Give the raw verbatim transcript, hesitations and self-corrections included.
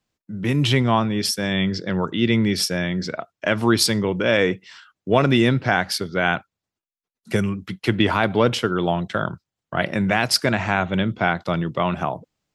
binging on these things and we're eating these things every single day, one of the impacts of that can could be high blood sugar long term, right? And that's going to have an impact on your bone health.